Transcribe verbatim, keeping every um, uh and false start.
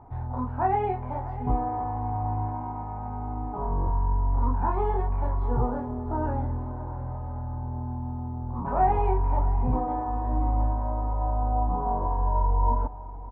I'm praying to catch you. I'm praying to catch you whispering. I'm praying to catch me listening.